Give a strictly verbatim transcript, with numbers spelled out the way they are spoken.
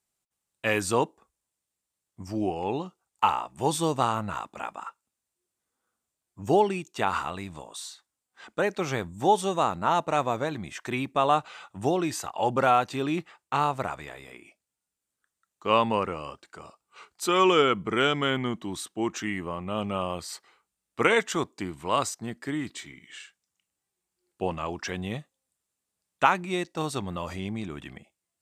Ezop, vôl a vozová náprava. Voli ťahali voz. Pretože vozová náprava veľmi škrípala, voli sa obrátili a vravia jej. Kamarátka, celé bremeno tu spočíva na nás. Prečo ty vlastne kričíš? Ponaučenie? Tak je to s mnohými ľuďmi.